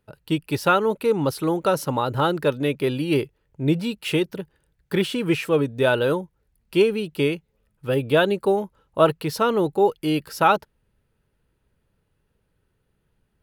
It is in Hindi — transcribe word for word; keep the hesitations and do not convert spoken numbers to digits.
कि किसानों के मसलों का समाधान करने के लिए निजी क्षेत्र, कृषि विश्वविद्यालयों, केवीके, वैज्ञानिकों और किसानों को एक साथ